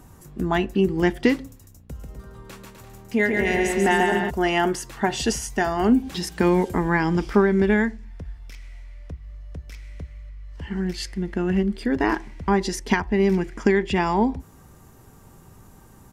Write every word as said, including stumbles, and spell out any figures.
might be lifted. Here is Madame Glam's precious stone. Just go around the perimeter. And we're just gonna go ahead and cure that. I just cap it in with clear gel.